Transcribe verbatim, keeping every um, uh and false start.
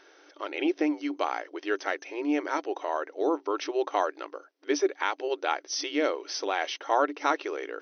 on anything you buy with your Titanium Apple Card or virtual card number. Visit apple dot co slash card calculator